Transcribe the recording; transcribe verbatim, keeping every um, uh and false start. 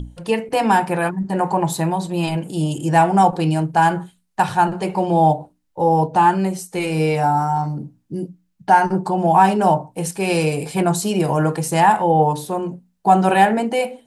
cualquier tema que realmente no conocemos bien y, y da una opinión tan tajante como, o tan, este, am, n- tan como, ay no, es que genocidio o lo que sea, o son, cuando realmente